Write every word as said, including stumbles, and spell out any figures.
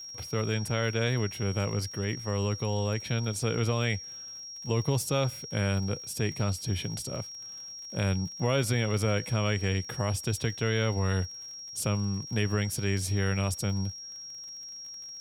throughout the entire day, which uh, that was great for a local election. It's, it was only local stuff and state constitution stuff. And where I was doing it was a, kind of like a cross-district area where some neighboring cities here in Austin